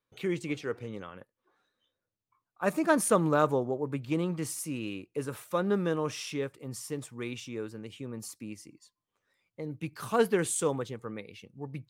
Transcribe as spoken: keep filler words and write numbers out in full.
I'm curious to get your opinion on it. I think on some level, what we're beginning to see is a fundamental shift in sense ratios in the human species. And because there's so much information, we're